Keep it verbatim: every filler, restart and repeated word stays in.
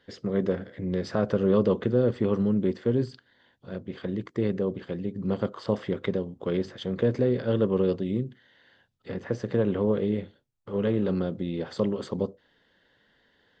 اسمه ايه ده، ان ساعة الرياضة وكده في هرمون بيتفرز، آه، بيخليك تهدى وبيخليك دماغك صافية كده وكويس. عشان كده تلاقي اغلب الرياضيين يعني تحس كده اللي هو ايه، قليل لما بيحصل له اصابات.